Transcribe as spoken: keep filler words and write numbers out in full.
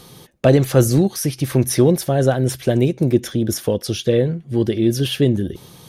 Bei dem Versuch, sich die Funktionsweise eines Planetengetriebes vorzustellen, wurde Ilse schwindelig.